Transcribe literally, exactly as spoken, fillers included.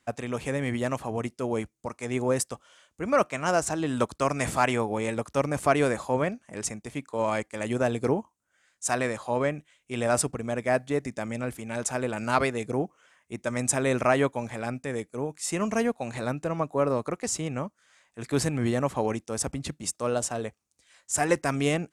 la trilogía de mi villano favorito, güey. ¿Por qué digo esto? Primero que nada sale el Doctor Nefario, güey. El Doctor Nefario de joven, el científico que le ayuda al Gru, sale de joven y le da su primer gadget. Y también al final sale la nave de Gru. Y también sale el rayo congelante de Gru. Si era un rayo congelante, no me acuerdo. Creo que sí, ¿no? El que usa en mi villano favorito. Esa pinche pistola sale. Sale también